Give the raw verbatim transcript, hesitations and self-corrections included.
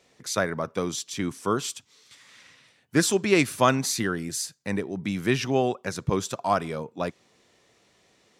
Excited about those two first. This will be a fun series, and it will be visual as opposed to audio. Like